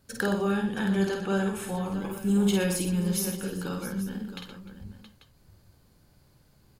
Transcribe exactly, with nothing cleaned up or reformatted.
governed under the borough form of New Jersey municipal government.